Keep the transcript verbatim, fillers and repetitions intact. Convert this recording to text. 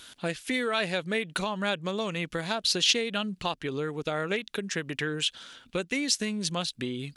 I fear I have made Comrade Maloney perhaps a shade unpopular with our late contributors, but these things must be.